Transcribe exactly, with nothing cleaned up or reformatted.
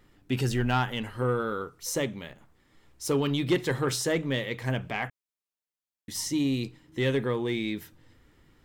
because you're not in her segment. So when you get to her segment, it kind of back. You see the other girl leave,